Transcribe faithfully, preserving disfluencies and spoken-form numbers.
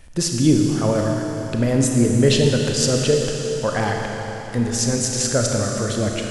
This view, however, demands the admission of the subject or act in the sense discussed in our first lecture.